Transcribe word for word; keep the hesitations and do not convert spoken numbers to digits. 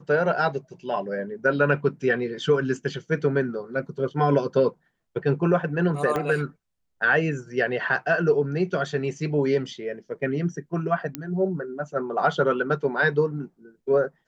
الطياره قعدت تطلع له. يعني ده اللي انا كنت يعني شو اللي استشفيته منه، انا كنت بسمعه لقطات، فكان كل واحد منهم اه لا تقريبا عايز يعني يحقق له امنيته عشان يسيبه ويمشي يعني. فكان يمسك كل واحد منهم من مثلا من العشره اللي ماتوا معاه دول،